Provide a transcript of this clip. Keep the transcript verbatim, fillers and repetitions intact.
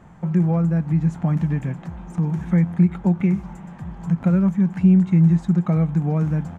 of the wall that we just pointed it at. So if I click OK, the color of your theme changes to the color of the wall that